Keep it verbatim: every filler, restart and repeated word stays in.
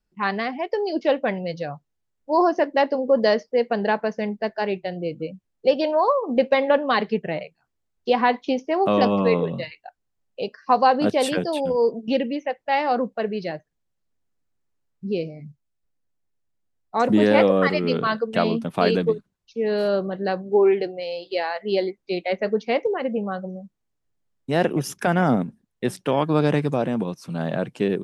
उठाना है तो म्यूचुअल फंड में जाओ, वो हो सकता है तुमको दस से पंद्रह परसेंट तक का रिटर्न दे दे, लेकिन वो डिपेंड ऑन मार्केट रहेगा कि हर चीज से वो फ्लक्चुएट हो ओ, जाएगा। एक हवा भी चली अच्छा तो अच्छा। वो गिर भी सकता है और ऊपर भी जा सकता है, ये है। और भी कुछ है है और तुम्हारे दिमाग क्या में बोलते हैं, कि फायदे भी। कुछ अ, मतलब गोल्ड में या रियल एस्टेट ऐसा कुछ है तुम्हारे दिमाग में? यार उसका ना, स्टॉक वगैरह के बारे में बहुत सुना है यार, कि